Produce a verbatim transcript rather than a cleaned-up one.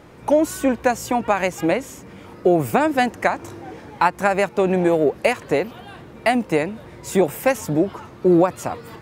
consultation par S M S au vingt vingt-quatre à travers ton numéro R T L, M T N, sur Facebook ou WhatsApp.